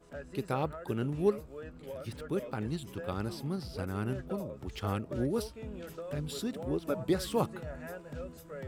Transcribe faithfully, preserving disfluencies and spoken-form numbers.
کتاب کٕنن وول یتھ پٲٹھۍ پننس دکانس منٛز زنانن کن وچھان اوس تمہ سۭتۍ گوس بہٕ بے سۄکھ۔